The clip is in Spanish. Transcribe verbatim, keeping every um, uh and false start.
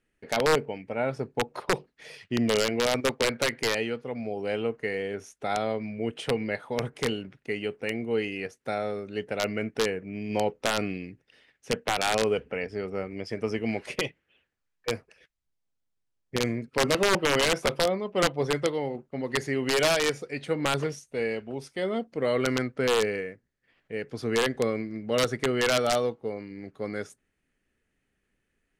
acabo de comprar hace poco y me vengo dando cuenta que hay otro modelo que está mucho mejor que el que yo tengo y está literalmente no tan separado de precio. O sea, me siento así como que, que, pues no como que me hubiera estafado, ¿no? Pero pues siento como, como que si hubiera es- hecho más este búsqueda, probablemente eh, pues hubieran con, ahora sí que hubiera dado con, con este